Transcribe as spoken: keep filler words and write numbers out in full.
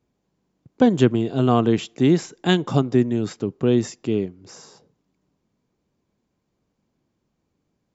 Benjamin acknowledged this and continues to praise games